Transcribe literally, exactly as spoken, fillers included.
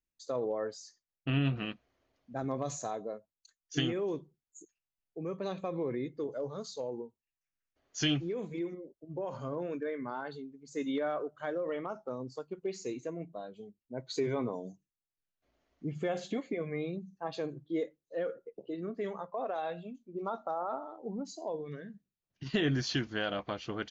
Star Wars, Uhum. da nova saga. E Sim, eu, o meu personagem favorito é o Han Solo. sim. E eu vi um, um borrão de uma imagem do que seria o Kylo Ren matando. Só que eu pensei, isso é montagem. Não é possível, não. E fui assistir o filme, hein, achando que, é- que eles não tinham a coragem de matar o Han Solo, né? Eles tiveram a pachorra